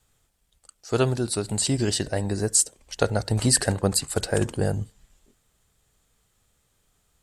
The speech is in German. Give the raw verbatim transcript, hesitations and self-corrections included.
Fördermittel sollten zielgerichtet eingesetzt, statt nach dem Gießkannenprinzip verteilt werden.